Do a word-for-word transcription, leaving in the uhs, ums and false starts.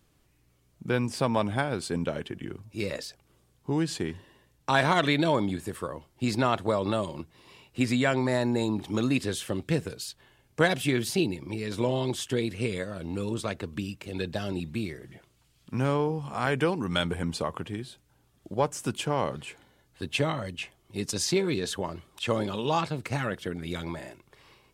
Then someone has indicted you? Yes. Who is he? I hardly know him, Euthyphro. He's not well known. He's a young man named Meletus from Pithys. Perhaps you have seen him. He has long, straight hair, a nose like a beak, and a downy beard. No, I don't remember him, Socrates. What's the charge? The charge? It's a serious one, showing a lot of character in the young man.